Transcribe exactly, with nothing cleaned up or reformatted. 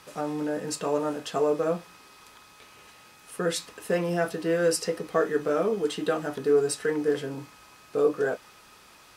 I'm going to install it on a cello bow. First thing you have to do is take apart your bow, which you don't have to do with a String Vision bow grip.